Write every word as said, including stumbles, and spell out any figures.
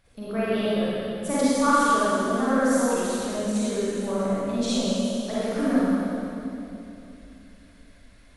In great anger, sent his postulates with a number of soldiers to bring his tutor before him in chains, like a criminal.